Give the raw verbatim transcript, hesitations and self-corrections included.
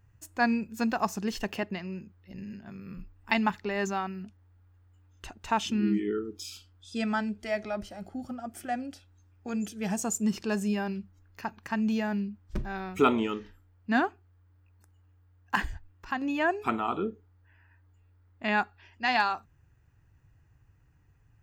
dann sind da auch so Lichterketten in, in ähm, Einmachgläsern, Ta- Taschen. Weird. Jemand, der, glaube ich, einen Kuchen abflemmt. Und wie heißt das? Nicht glasieren, ka- kandieren. Äh, Planieren. Ne? Panieren? Panade? Ja, naja.